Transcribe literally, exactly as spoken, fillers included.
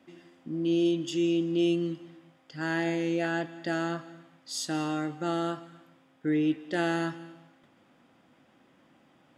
Nijining Tayata Sarva Prita